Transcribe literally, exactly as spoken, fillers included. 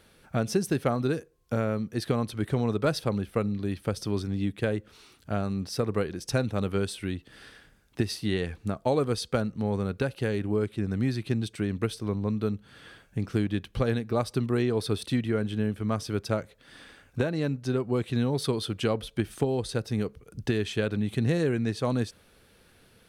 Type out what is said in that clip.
And since they founded it, um, it's gone on to become one of the best family-friendly festivals in the U K and celebrated its tenth anniversary this year. Now, Oliver spent more than a decade working in the music industry in Bristol and London, included playing at Glastonbury, also studio engineering for Massive Attack. Then he ended up working in all sorts of jobs before setting up Dear Shed, and you can hear in this honest